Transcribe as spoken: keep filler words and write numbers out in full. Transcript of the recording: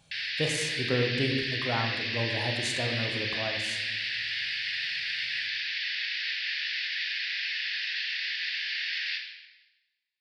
This he buried deep in the ground and rolled a heavy stone over the place.